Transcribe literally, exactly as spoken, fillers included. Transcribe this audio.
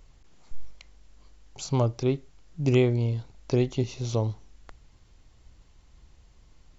смотреть древние третий сезон